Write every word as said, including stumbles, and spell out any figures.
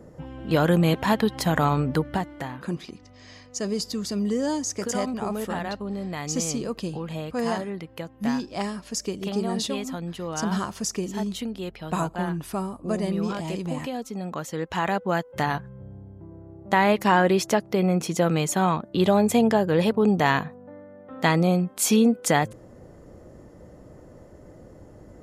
여름의 파도처럼 높았다. Konflikt. Så hvis du som leder skal tage den op front, så sig okay, prøv at vi er forskellige generationer, som har forskellige baggrunde for, hvordan vi er i verden. 나의 가을이 시작되는 지점에서 이런 생각을 해본다. 나는 진짜